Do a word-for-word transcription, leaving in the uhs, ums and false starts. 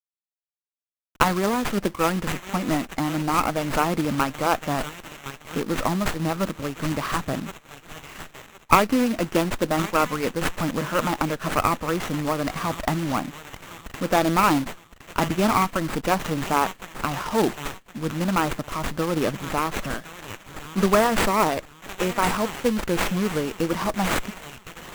I realized with a growing disappointment and amount of anxiety in my gut that it was almost inevitably going to happen. Arguing against the bank robbery at this point would hurt my undercover operation more than it helped anyone. With that in mind, I began offering suggestions that I hoped would minimize the possibility of disaster. The way I saw it, if I helped things go smoothly, it would help my